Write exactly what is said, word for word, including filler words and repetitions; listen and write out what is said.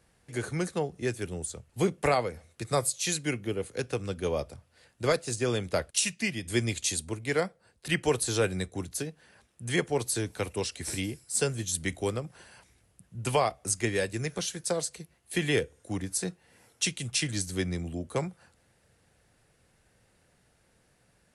Хмыкнул и отвернулся. Вы правы. пятнадцать чизбургеров это многовато. Давайте сделаем так. четыре двойных чизбургера, три порции жареной курицы, две порции картошки фри, сэндвич с беконом, два с говядиной по-швейцарски, филе курицы, чикен чили с двойным луком,